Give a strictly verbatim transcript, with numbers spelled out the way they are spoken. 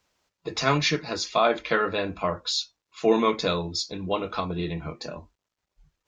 The township has five caravan parks, four motels and one accommodating hotel.